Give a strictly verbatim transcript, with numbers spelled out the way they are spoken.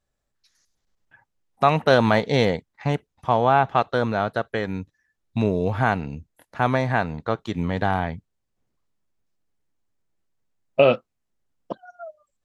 ต้องเติมไม้เอกให้เพราะว่าพอเติมแล้วจะเป็นหมูหั่นถ้าไม่หั่นก็กินไม่ได้เออ